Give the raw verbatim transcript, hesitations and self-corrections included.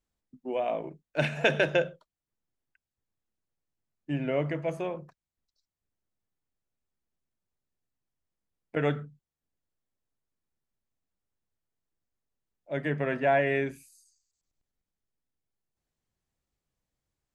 Wow. ¿Y luego qué pasó? Pero, ok, pero ya es.